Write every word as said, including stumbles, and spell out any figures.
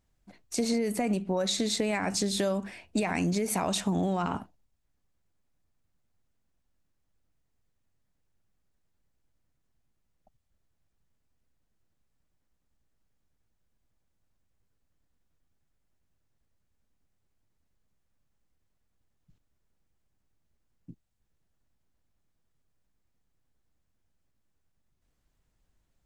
就是在你博士生涯之中养一只小宠物啊。